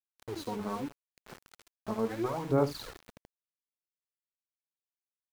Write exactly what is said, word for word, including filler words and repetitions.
haben. Aber genau das